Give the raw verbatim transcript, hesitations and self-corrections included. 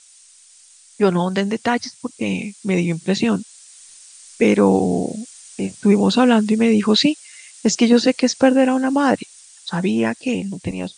Yo no ahondé en detalles porque me dio impresión, pero estuvimos hablando y me dijo, sí, es que yo sé que es perder a una madre. Sabía que él no tenía